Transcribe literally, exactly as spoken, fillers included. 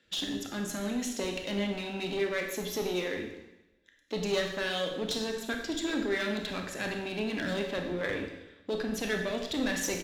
on selling a stake in a new media rights subsidiary. The D F L, which is expected to agree on the talks at a meeting in early February, will consider both domestic